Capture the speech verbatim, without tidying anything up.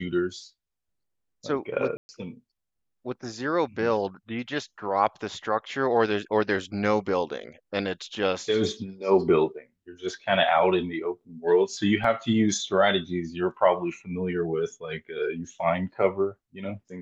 shooters. So like, uh, with, some... with the zero build, do you just drop the structure, or there's or there's no building, and it's just there's no building. You're just kind of out in the open world, so you have to use strategies you're probably familiar with, like uh, you find cover, you know, things